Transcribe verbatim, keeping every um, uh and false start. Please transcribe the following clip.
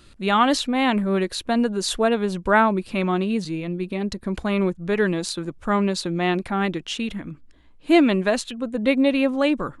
The honest man who had expended the sweat of his brow became uneasy and began to complain with bitterness of the proneness of mankind to cheat him. Him invested with the dignity of labor.